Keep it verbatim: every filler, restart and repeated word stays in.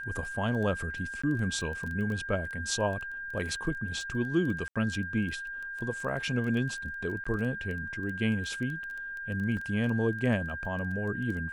With a final effort, he threw himself from Numa's back and sought, by his quickness, to elude the frenzied beast for the fraction of an instant that would permit him to regain his feet and meet the animal again upon a more even